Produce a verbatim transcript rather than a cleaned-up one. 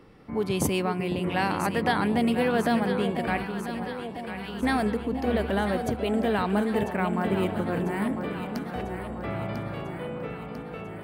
பூஜை செய்வாங்க இல்லைங்களா, அதை தான் அந்த நிகழ்வை தான் வந்து இங்கே காட்டியிருக்காங்க. ஏன்னா வந்து குத்துவிளக்கெல்லாம் வச்சு பெண்கள் அமர்ந்திருக்கிற மாதிரி இருக்கு பாருங்க.